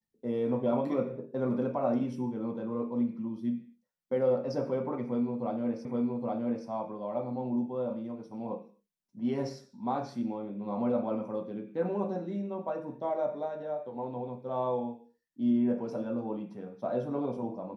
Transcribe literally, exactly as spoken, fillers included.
Eh, nos quedamos Ok. en el, en el Hotel Paradiso, que es un hotel all inclusive, pero ese fue porque fue en nuestro año egresado, fue en nuestro año egresado, pero ahora somos un grupo de amigos que somos diez máximo, y nos vamos a ir a al mejor hotel. Queremos un hotel lindo para disfrutar la playa, tomar unos buenos tragos y después salir a los boliches. O sea, eso es lo que nosotros buscamos.